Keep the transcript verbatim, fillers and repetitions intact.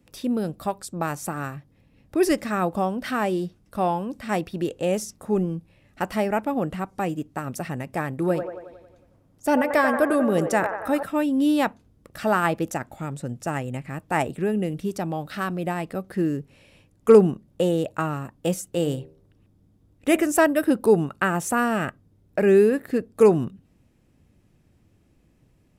ที่เมืองคอกซ์บาซาร์ผู้สื่อข่าวของไทยของไทย พี บี เอส คุณหทัยรัตน์ พหลทัพไปติดตามสถานการณ์ด้วยสถานการณ์ก็ดูเหมือนจะค่อยๆเงียบคลายไปจากความสนใจนะคะแต่อีกเรื่องนึงที่จะมองข้ามไม่ได้ก็คือกลุ่ม เอ อาร์ เอส เอ เรียกสั้นๆก็คือกลุ่ม อาร์ เอส เอ หรือคือกลุ่ม